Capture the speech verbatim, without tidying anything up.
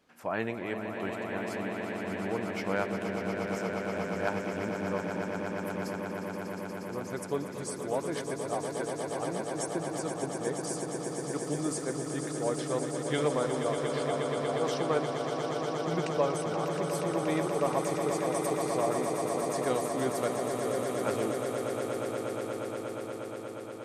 Vor allen Dingen eben durch die ganzen Millionen an Steuerbetrügen, das wer hat die Linken. Wenn man es jetzt mal historisch betrachtet, wann ist denn dieser Komplex in der Bundesrepublik Deutschland Ihrer Meinung nach entstanden? War das schon ein unmittelbares Nachkriegsphänomen oder hat sich das auch sozusagen sicher frühe zweitausender? Also